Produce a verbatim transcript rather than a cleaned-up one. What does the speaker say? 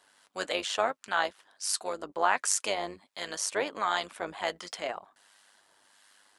With a sharp knife, score the black skin in a straight line from head to tail.